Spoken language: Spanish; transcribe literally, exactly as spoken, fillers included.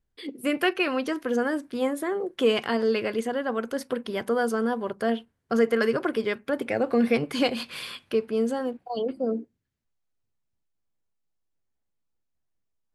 Siento que muchas personas piensan que al legalizar el aborto es porque ya todas van a abortar. O sea, y te lo digo porque yo he platicado con gente que piensan eso.